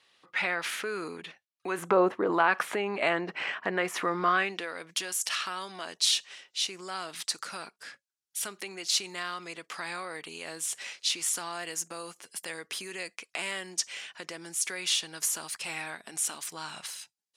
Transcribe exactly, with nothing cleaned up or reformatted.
prepare food was both relaxing and a nice reminder of just how much she loved to cook, something that she now made a priority as she saw it as both therapeutic and a demonstration of self-care and self-love.